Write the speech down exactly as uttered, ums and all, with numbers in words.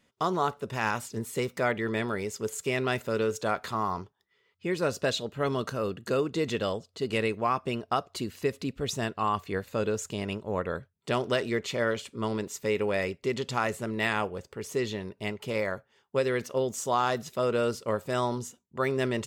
Unlock the past and safeguard your memories with scan my photos dot com. Here's our special promo code GODIGITAL to get a whopping up to fifty percent off your photo scanning order. Don't let your cherished moments fade away. Digitize them now with precision and care. Whether it's old slides, photos, or films, bring them into